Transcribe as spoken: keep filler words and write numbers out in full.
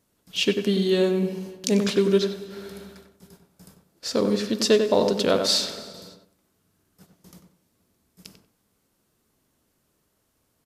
should be um, included. So if we take all the jobs,